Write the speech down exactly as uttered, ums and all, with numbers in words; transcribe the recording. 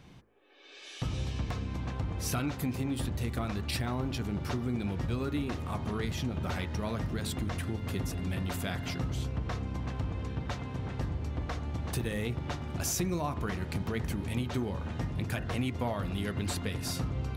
Sun continues to take on the challenge of improving the mobility and operation of the hydraulic rescue toolkits it manufactures. Today, a single operator can break through any door and cut any bar in the urban space,